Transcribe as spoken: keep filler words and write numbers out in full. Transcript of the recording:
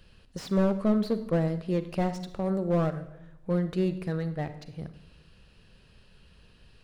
The small crumbs of bread he had cast upon the water were indeed coming back to him.